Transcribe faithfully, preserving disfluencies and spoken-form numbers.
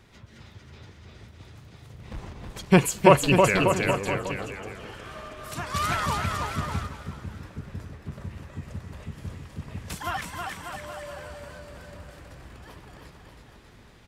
It's fucking terrible. terrible, terrible, terrible.